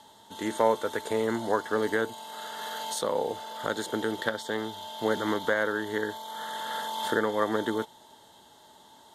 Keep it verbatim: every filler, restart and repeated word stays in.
default that they came worked really good. So I've just been doing testing, waiting on my battery here, figuring out what I'm going to do with it.